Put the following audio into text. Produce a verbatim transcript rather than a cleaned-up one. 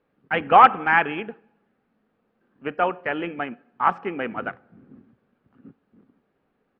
I got married without telling my, asking my mother.